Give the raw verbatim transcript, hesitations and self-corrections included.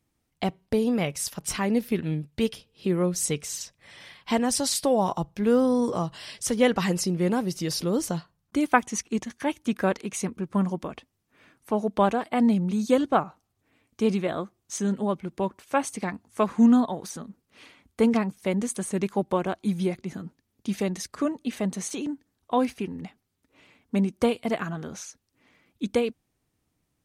er Baymax fra tegnefilmen Big Hero seks. Han er så stor og blød, og så hjælper han sine venner, hvis de har slået sig. Det er faktisk et rigtig godt eksempel på en robot. For robotter er nemlig hjælpere. Det har de været, siden ordet blev brugt første gang for hundrede år siden. Dengang fandtes der slet ikke robotter i virkeligheden. De fandtes kun i fantasien og i filmene. Men i dag er det anderledes. I dag